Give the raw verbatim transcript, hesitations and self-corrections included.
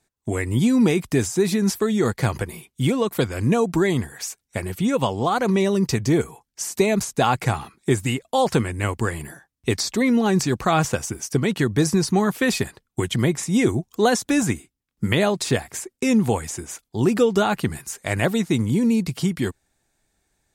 When you make decisions for your company, you look for the no-brainers. And if you have a lot of mailing to do, Stamps dot com is the ultimate no-brainer. It streamlines your processes to make your business more efficient, which makes you less busy. Mail checks, invoices, legal documents, and everything you need to keep your